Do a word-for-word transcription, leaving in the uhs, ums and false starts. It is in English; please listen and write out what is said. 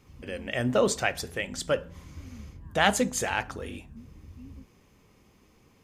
and, and those types of things. But that's exactly